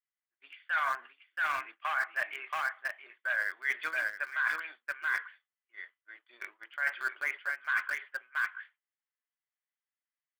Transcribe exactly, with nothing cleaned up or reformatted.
the sound, the sound, the part that is part that is better. We're doing better. the max, doing the max here. We're doing, we're trying to replace, trying to replace the max.